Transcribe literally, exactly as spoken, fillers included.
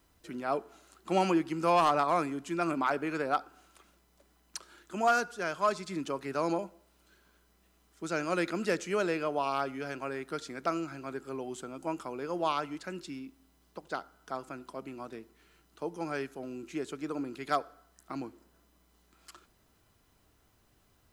團友，咁我咪要檢討一下啦，可能要專登去買俾佢哋啦。咁我咧就係開始之前做祈禱好冇？父神，我哋感謝主，因為你嘅話語係我哋腳前嘅燈，係我哋嘅路上嘅光。求你嘅話語親自督責、教訓、改變我哋。禱告係奉主耶穌基督嘅名祈求，阿門。